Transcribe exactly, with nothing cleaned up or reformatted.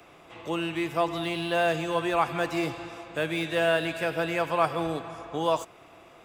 قل بفضل الله وبرحمته فبذلك فليفرحوا هو